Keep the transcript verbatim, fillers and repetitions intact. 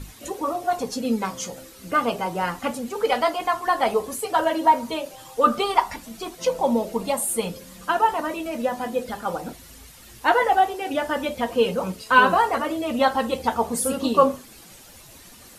tukola okuba tekiri nakyo galegaya kati jjukira gagenda kulagayo okusinga lwali badde odeera kati gye kikoma okulya ssente abaana balina ebyapa by'ettaka wano abaana balina ebyapa by'ettaka eno abaana balina ebyapa by'ettaka ku sikiiro